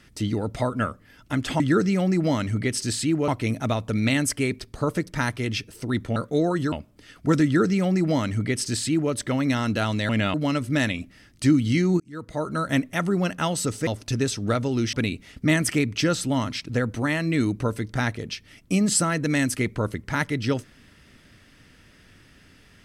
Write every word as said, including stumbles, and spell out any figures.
to your partner. I'm talking, you're the only one who gets to see what I'm talking about the Manscaped Perfect Package three point oh, or you're, whether you're the only one who gets to see what's going on down there, one of many. Do you, your partner, and everyone else affiliate to this revolution? Manscaped just launched their brand new Perfect Package. Inside the Manscaped Perfect Package, you'll